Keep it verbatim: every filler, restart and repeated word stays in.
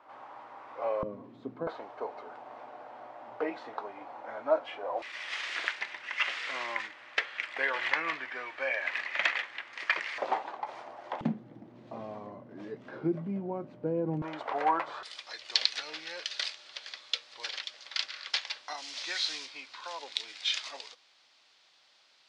uh, suppressing filter. Basically, in a nutshell, um, they are known to go bad. Uh, it could be what's bad on these boards. I don't know yet, but I'm guessing he probably